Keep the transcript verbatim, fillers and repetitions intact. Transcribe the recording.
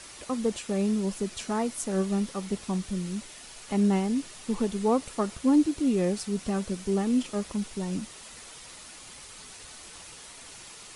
of the train was a tried servant of the company, a man who had worked for twenty-two years without a blemish or complaint.